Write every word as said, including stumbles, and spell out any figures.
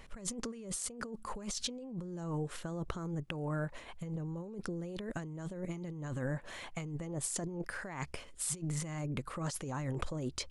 Presently a single questioning blow fell upon the door, and a moment later another and another, and then a sudden crack zigzagged across the iron plate.